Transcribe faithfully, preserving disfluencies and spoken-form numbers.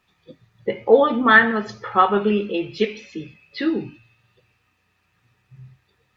The old man was probably a gypsy, too.